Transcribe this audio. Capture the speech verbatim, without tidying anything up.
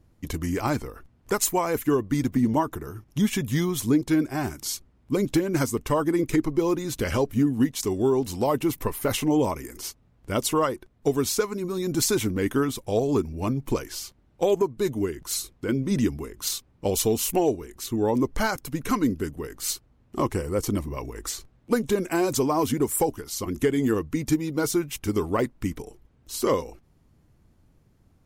to be either. That's why if you're a B two B marketer, you should use LinkedIn ads. LinkedIn has the targeting capabilities to help you reach the world's largest professional audience. That's right, over seventy million decision makers all in one place. All the big wigs, then medium wigs, also small wigs who are on the path to becoming big wigs. Okay, that's enough about wigs. LinkedIn ads allows you to focus on getting your B two B message to the right people. So,